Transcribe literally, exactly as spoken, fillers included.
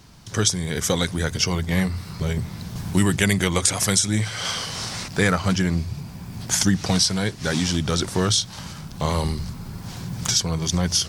Personally, it felt like we had control of the game. Like, we were getting good looks offensively. They had one hundred three points tonight. That usually does it for us. Um, just one of those nights.